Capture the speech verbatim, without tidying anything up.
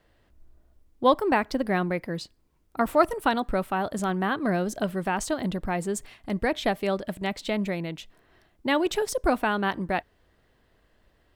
Welcome back to the Groundbreakers. Our fourth and final profile is on Matt Mrose of Revasto Enterprises and Brett Sheffield of Next Gen Drainage. Now, we chose to profile Matt and Brett